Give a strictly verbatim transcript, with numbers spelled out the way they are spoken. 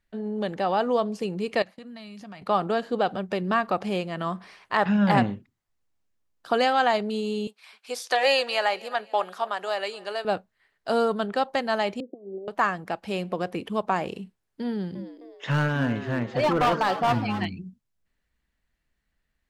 มันเหมือนกับว่ารวมสิ่งที่เกิดขึ้นในสมัยก่อนด้วยคือแบบมันเป็นมากกว่าเพลงอะเนาะแอบใช่แอบเขาเรียกว่าอะไรมี history มีอะไรที่มันปนเข้ามาด้วยแล้วหญิงก็เลยแบบเออมันก็เป็นอะไรที่ดูต่างกับเพลงปกติทั่วไปอืมใช่ใช่ใช่แล้วอย่างบอลคือเราก็ล่ะชออืม บเพลงไหน